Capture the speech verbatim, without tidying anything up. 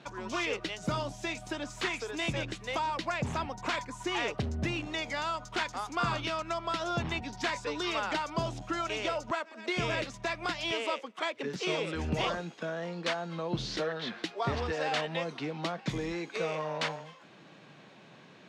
Real zone six to the six, to the nigga. Six, Five racks, I'ma crack a seal. D nigga, I don't crack a uh, smile. Uh, you don't know my hood niggas, Jack the Live. Got more skrill than yeah. your rapper deal. Yeah. Had to stack my ends yeah. off a cracking There's pill. There's only one thing I know certain. Why, is that, that I'ma get my click yeah. on.